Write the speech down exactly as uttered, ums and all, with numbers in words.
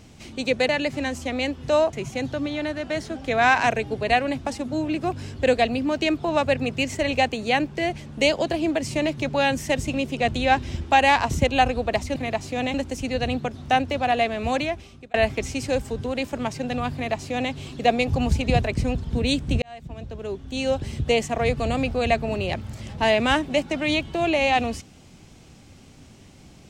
y que espera darle financiamiento seiscientos millones de pesos que va a recuperar un espacio público, pero que al mismo tiempo va a permitir ser el gatillante de otras inversiones que puedan ser significativas para hacer la recuperación de generaciones de este sitio tan importante para la memoria y para el ejercicio de futuro y formación de nuevas generaciones, y también como sitio de atracción turística, de fomento productivo, de desarrollo económico de la comunidad. Además de este proyecto, le anuncio